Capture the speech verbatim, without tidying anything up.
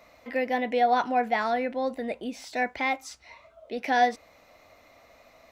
are going to be a lot more valuable than the Easter pets because